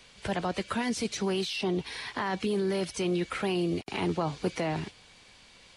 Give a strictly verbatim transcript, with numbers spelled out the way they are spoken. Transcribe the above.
But about the current situation uh, being lived in Ukraine and, well, with the